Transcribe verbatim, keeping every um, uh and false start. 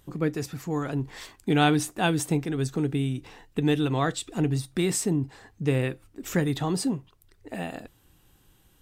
about this before, and you know I was I was thinking it was going to be the middle of March, and it was basing the Freddie Thompson uh,